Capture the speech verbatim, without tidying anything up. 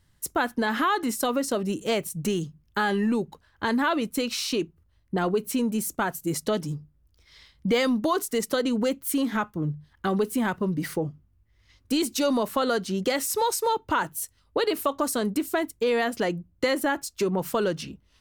This part na how the surface of the earth dey and look and how e take shape na wetin this part dey study. Dem both dey study wetin happen and wetin happen before. This geomorphology get small small parts wey dey focus on different areas like desert geomorphology,